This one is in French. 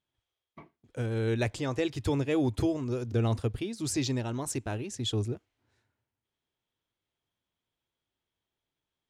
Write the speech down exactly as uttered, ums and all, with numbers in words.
euh, la clientèle qui tournerait autour de, de l'entreprise ou c'est généralement séparé, ces choses-là?